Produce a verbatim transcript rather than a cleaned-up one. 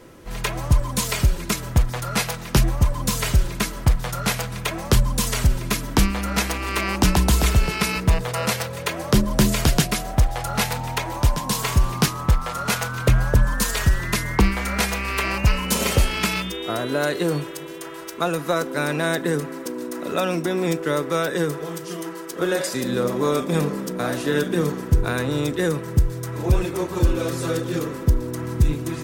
I like you, my love I cannot do. Ọlọ́run gbé mi trouble you. Rolex lọ́wọ́ mi o, àṣẹ bí o, àyíndé o. Owó ní kókó lọ sọ́jú o.